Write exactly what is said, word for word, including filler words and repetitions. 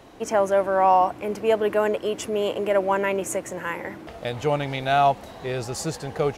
details overall, and to be able to go into each meet and get a one ninety-six and higher. And joining me now is assistant coach